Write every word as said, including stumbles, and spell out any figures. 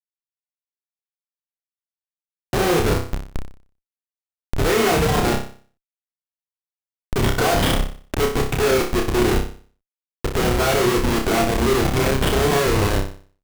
Matter if you've got a little grandson or